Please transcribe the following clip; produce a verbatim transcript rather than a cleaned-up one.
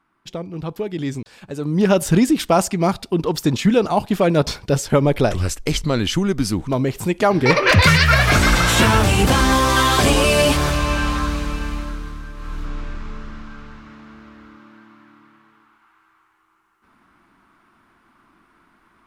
gestanden und habe vorgelesen. Also mir hat es riesig Spaß gemacht und ob es den Schülern auch gefallen hat, das hören wir gleich. Du hast echt mal eine Schule besucht. Man möchte es nicht glauben, gell?